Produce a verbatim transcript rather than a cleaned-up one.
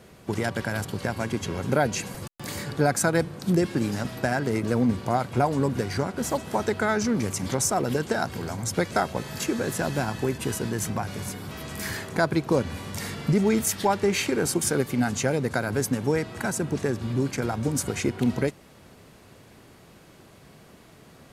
Curia pe care ați putea face celor dragi. Relaxare deplină pe aleile unui parc, la un loc de joacă sau poate că ajungeți într-o sală de teatru, la un spectacol și veți avea apoi ce să dezbateți. Capricorn. Dibuiți poate și resursele financiare de care aveți nevoie ca să puteți duce la bun sfârșit un proiect